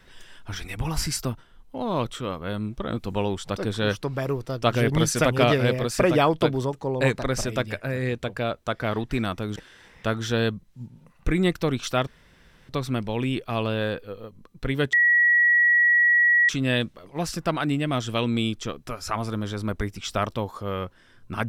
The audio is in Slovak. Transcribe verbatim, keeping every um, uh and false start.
A že nebola si to... O, čo ja viem, pre to bolo už také, tak že... Už to berú, tak, taká, že nič sa taká, nedeje. Prejde tak, autobus tak, okolo, no tak presne, prejde. Tak, je taká, taká rutina. Takže, takže pri niektorých štartoch sme boli, ale pri väčšine vlastne tam ani nemáš veľmi... Čo, to, samozrejme, že sme pri tých štartoch na